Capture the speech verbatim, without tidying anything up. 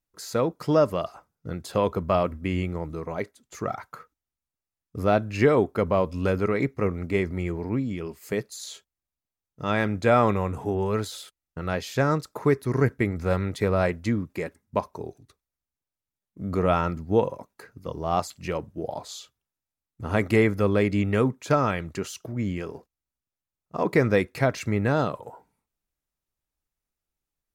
so clever and talk about being on the right track. That joke about Leather Apron gave me real fits. I am down on whores, and I shan't quit ripping them till I do get buckled. Grand work, the last job was. I gave the lady no time to squeal. How can they catch me now?